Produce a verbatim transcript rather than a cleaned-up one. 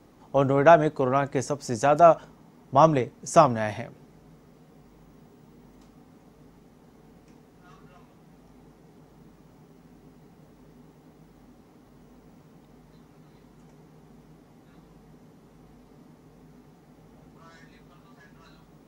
और नोएडा में कोरोना के सबसे ज्यादा मामले सामने आए हैं।